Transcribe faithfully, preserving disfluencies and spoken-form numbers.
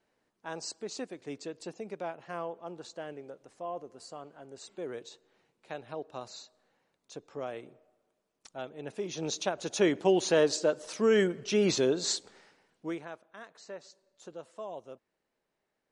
and specifically to, to think about how understanding that the Father, the Son, and the Spirit can help us to pray. Um, in Ephesians chapter two, Paul says that through Jesus we have access to the Father.